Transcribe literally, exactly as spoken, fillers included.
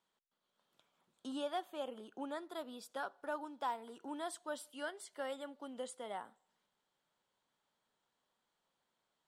I he de fer-li una entrevista preguntant-li unes qüestions que ell em contestarà.